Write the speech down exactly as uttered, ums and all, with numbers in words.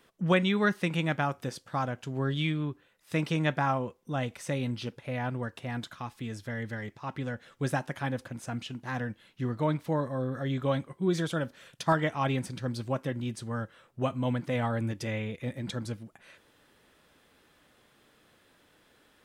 When you were thinking about this product, were you thinking about, like, say in Japan where canned coffee is very, very popular? Was that the kind of consumption pattern you were going for? Or are you going, who is your sort of target audience in terms of what their needs were, what moment they are in the day, in, in terms of...